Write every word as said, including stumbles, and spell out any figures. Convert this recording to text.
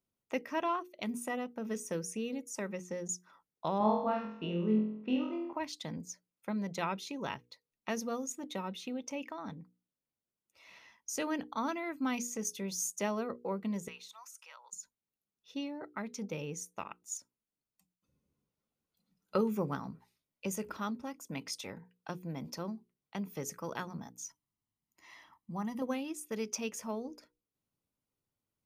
The cutoff and setup of associated services, all while fielding, fielding questions from the job she left, as well as the job she would take on. So, in honor of my sister's stellar organizational skills, here are today's thoughts. Overwhelm is a complex mixture of mental and physical elements. One of the ways that it takes hold